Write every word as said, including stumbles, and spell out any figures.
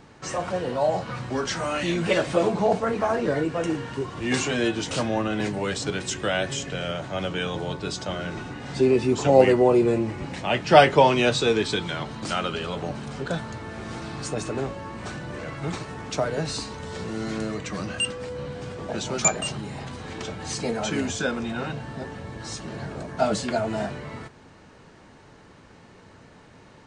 Something at all? We're trying. Do you get a phone call for anybody or anybody? Usually they just come on and invoice that it's scratched, uh, unavailable at this time. So even if you so call, we, they won't even... I tried calling yesterday, they said no, not available. Okay. It's nice to know. Yeah. Huh? Try this. Uh, which one? Oh, this one? Try this one, yeah. Try to scan it two seventy-nine. Yep. Scan it. Oh, so you got on that.